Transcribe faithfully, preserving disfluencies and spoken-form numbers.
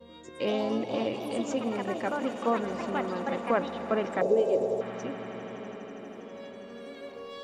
El, el, el signo es de Capricornio, si no mal recuerdo, por el carnero, ¿sí?